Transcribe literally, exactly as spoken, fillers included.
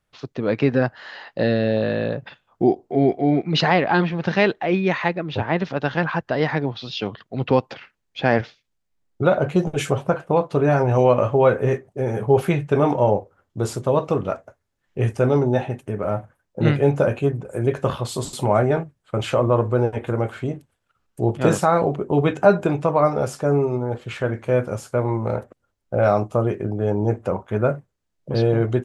المفروض تبقى كده. آه و- و- ومش عارف، انا مش متخيل اي حاجه، مش عارف اتخيل حتى اي حاجه بخصوص الشغل، ومتوتر مش عارف. لا اكيد مش محتاج توتر، يعني هو هو إيه- إيه، هو فيه اهتمام اه، بس توتر لا. اهتمام من ناحيه ايه بقى؟ انك امم. انت اكيد ليك تخصص معين، فان شاء الله ربنا يكرمك فيه، يا رب. وبتسعى وب- وبتقدم طبعا اسكان في شركات اسكان، آه، عن طريق النت او كده. مظبوط.